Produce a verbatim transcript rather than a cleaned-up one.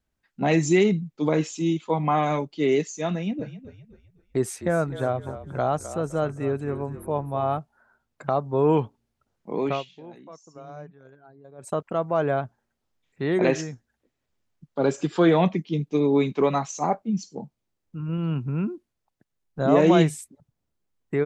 Mas e aí, tu vai se formar o quê? Esse ano ainda? Esse ano já, vou- graças a Deus, já vou me formar. Acabou. Oxe, Acabou a aí sim. faculdade. olha, Aí agora é só trabalhar. Chega de. Parece, parece que foi ontem que tu entrou na Sapiens, pô. Uhum. E Não, aí? mas